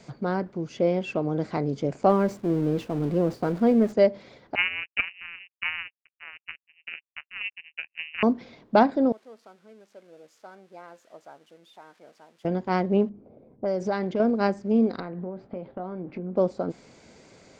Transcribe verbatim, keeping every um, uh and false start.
احمد، بوشهر، شمال خلیج فارس، نیمه شمالی استان‌های مثل برخی نقاط استان‌های مثل لرستان، یزد، آذربایجان شرقی، آذربایجان غربی، زنجان، قزوین، البرز، تهران، جنوب استان